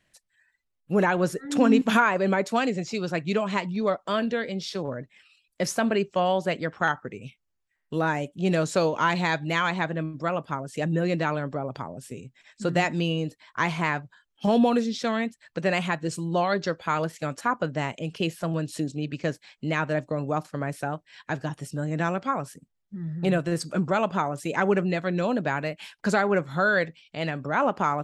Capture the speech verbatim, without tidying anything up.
when I was twenty-five in my twenties. And she was like, you don't have, you are underinsured. If somebody falls at your property, like, you know, so I have, now I have an umbrella policy, a million dollar umbrella policy. So mm-hmm. that means I have homeowners insurance, but then I have this larger policy on top of that in case someone sues me, because now that I've grown wealth for myself, I've got this million dollar policy. Mm-hmm. You know, this umbrella policy, I would have never known about it because I would have heard an umbrella policy